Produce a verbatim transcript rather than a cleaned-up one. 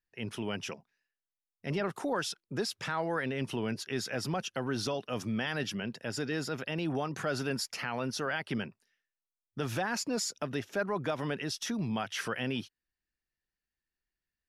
influential. And yet, of course, this power and influence is as much a result of management as it is of any one president's talents or acumen. The vastness of the federal government is too much for any